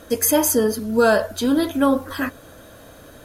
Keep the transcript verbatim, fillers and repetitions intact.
Successors were Juliet Law Packer.